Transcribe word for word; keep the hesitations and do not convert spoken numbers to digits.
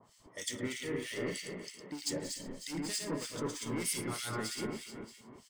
Educator है teacher. Teacher को बच्चों को ये सिखाना चाहिए